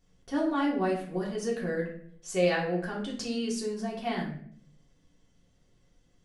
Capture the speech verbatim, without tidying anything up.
Tell my wife what has occurred. Say I will come to tea as soon as I can.